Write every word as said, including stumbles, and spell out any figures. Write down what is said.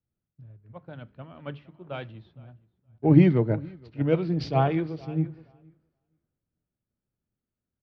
É bem bacana, porque é uma, uma dificuldade isso, né? Horrível, cara. Os primeiros ensaios, assim,